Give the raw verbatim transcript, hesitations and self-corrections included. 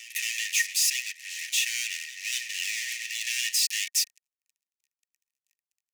Internet from Singapore, China, London, all over the United States.